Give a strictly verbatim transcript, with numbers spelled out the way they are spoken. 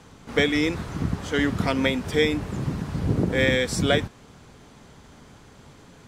belly in, so you can maintain a slight